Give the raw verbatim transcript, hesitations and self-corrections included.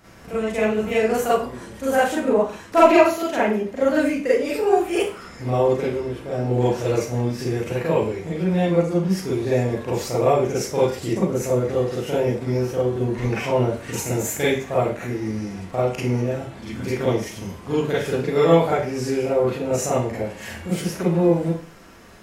Prowadziłam do Białegostoku, to zawsze było. To białostoczanin, rodowity, niech mówi. Mało tego, mieszkałem obok teraz na ulicy Wiatrakowej. Także miałem bardzo blisko, widziałem jak powstawały te spotki. W ogóle całe to otoczenie później zostało upiększone przez ten skatepark i park imienia Dziekońskim. Górka Świętego Rocha, gdzie zjeżdżało się na sankach. To wszystko było